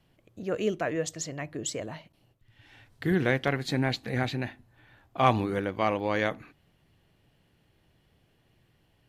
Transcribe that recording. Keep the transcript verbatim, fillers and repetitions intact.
jo iltayöstä se näkyy siellä. Kyllä, ei tarvitse näistä ihan sinne aamuyölle valvoa. Ja